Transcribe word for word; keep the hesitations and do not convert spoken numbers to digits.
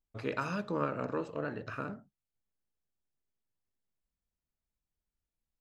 Ok, ah, como arroz, órale, ajá.